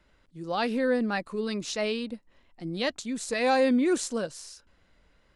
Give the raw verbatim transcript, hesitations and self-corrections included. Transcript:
You lie here in my cooling shade, and yet you say I am useless.